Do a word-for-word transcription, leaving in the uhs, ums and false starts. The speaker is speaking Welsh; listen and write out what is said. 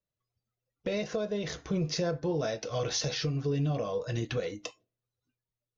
Beth oedd eich pwyntiau bwled o'r sesiwn flaenorol yn ei dweud?